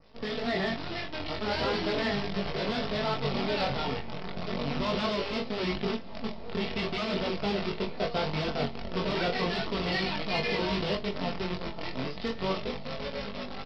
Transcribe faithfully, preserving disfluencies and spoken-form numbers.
हैं, अपना काम कर रहे हैं, जरूरत सेवा तो होने का काम है। दो हजार इक्कीस में श्री देव जनता ने किसी का साथ दिया था, तो दो हजार चौबीस को मेरी आपको उम्मीद है कि निश्चित तौर पर